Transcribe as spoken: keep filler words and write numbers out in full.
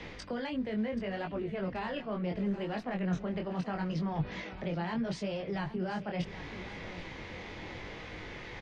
Con la intendente de la policía local, con Beatriz Rivas, para que nos cuente cómo está ahora mismo preparándose la ciudad para